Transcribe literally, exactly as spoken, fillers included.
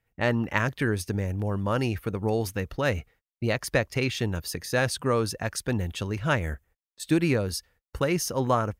and actors demand more money for the roles they play, the expectation of success grows exponentially higher. Studios place a lot of